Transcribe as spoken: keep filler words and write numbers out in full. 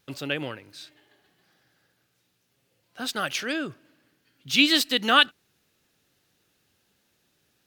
on Sunday mornings. That's not true. Jesus did not